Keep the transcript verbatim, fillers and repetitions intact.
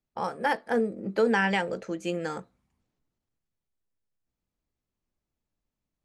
哦，那嗯，你都哪两个途径呢？